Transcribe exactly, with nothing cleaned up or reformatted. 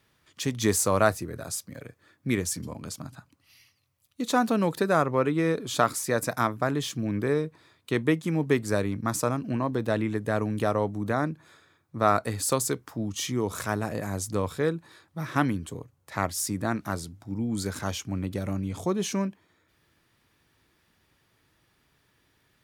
چه جسارتی به دست میاره. میرسیم به اون قسمت هم. یه چند تا نکته درباره شخصیت اولش مونده که بگیم و بگذریم. مثلا اونا به دلیل درونگرا بودن و احساس پوچی و خلأ از داخل و همینطور ترسیدن از بروز خشم و نگرانی خودشون